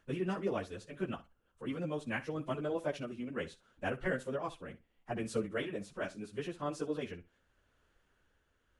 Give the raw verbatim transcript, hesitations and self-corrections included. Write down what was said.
But he did not realize this and could not, for even the most natural and fundamental affection of the human race, that of parents for their offspring, had been so degraded and suppressed in this vicious Han civilization